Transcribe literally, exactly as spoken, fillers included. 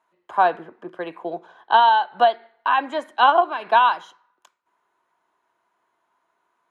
probably be pretty cool. Uh, but I'm just, oh my gosh.